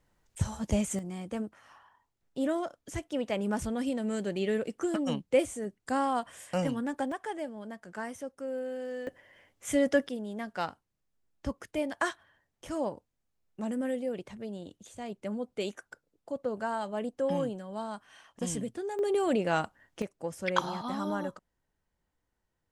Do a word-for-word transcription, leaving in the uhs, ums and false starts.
そうですね。でも、色、さっきみたいに、まあ、その日のムードでいろいろ行くうん、んですが、うん、でもなんか中でもなんか外食するときになんか特定の、あ、今日〇〇料理食べに行きたいって思っていくことが割と多いうん、のは、私ベうん。トナム料理が結構それに当てはまるああ、か。